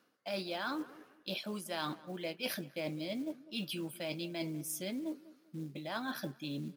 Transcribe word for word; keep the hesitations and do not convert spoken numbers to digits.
Aya iḥuza ula d ixeddamen i d-yufan iman-nsen mebla axeddim.